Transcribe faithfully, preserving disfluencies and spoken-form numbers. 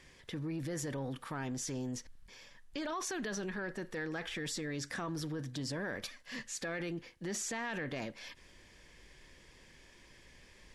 to revisit old crime scenes. It also doesn't hurt that their lecture series comes with dessert, starting this Saturday.